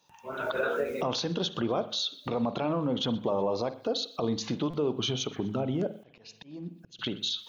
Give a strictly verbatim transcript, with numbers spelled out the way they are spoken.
Els centres privats remetran un exemplar de les actes a l'Institut d'Educació Secundària a què estiguin adscrits.